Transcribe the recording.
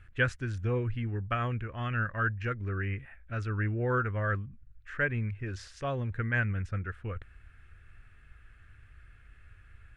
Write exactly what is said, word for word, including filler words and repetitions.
just as though he were bound to honor our jugglery as a reward of our treading his solemn commandments underfoot.